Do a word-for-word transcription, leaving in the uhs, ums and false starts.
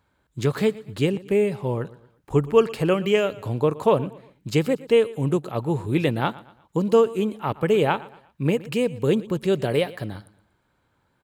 ᱡᱚᱠᱷᱮᱡ ᱜᱮᱞ ᱯᱮ ᱦᱚᱲ ᱯᱷᱩᱴᱵᱚᱞ ᱠᱷᱮᱞᱳᱰᱤᱭᱟᱹ ᱜᱷᱚᱸᱜᱚᱨ ᱠᱷᱚᱱ ᱡᱮᱣᱮᱫ ᱛᱮ ᱩᱰᱩᱠ ᱟᱹᱜᱩ ᱦᱩᱭ ᱞᱮᱱᱟ ᱩᱱᱫᱚ ᱤᱧ ᱟᱯᱲᱮᱭᱟᱜ ᱢᱮᱫ ᱜᱮ ᱵᱟᱹᱧ ᱯᱟᱹᱛᱭᱟᱹᱣ ᱫᱟᱲᱮᱭᱟᱜ ᱠᱟᱱᱟ ᱾